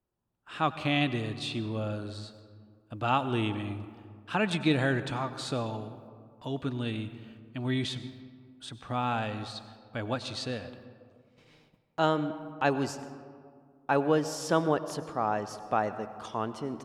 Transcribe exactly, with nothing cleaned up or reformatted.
how candid she was about leaving. How did you get her to talk so openly, and were you su- surprised by what she said? Um, I was, I was somewhat surprised by the content